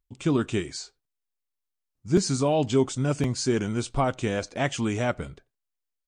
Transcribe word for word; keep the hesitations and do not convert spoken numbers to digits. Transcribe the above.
Killer case. This is all jokes. Nothing said in this podcast actually happened.